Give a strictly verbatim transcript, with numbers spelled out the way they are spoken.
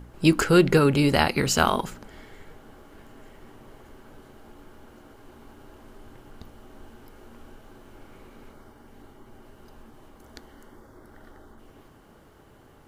You could go do that yourself.